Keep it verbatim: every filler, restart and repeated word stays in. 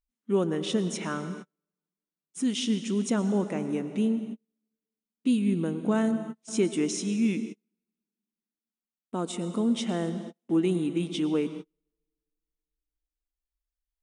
若能胜强，自是诸将莫敢言兵，必遇门关，谢绝西域。保全功臣，不令以立之为